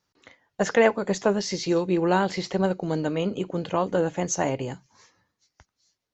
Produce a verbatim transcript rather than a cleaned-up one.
Es creu que aquesta decisió violà el sistema de comandament i control de defensa aèria.